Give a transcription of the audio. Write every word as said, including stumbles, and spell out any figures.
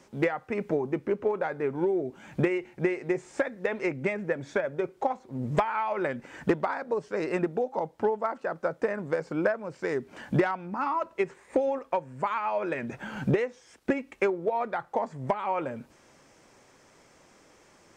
their people, the people that they rule. They, they, they set them against themselves. They cause violence. The Bible says in the book of Proverbs chapter ten verse eleven says, their mouth is full of violence. They speak a word that causes violence.